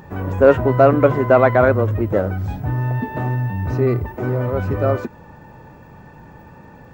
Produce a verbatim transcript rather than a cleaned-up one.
Esteu escoltant un recital a càrrec dels Beatles. Sí, i un recital...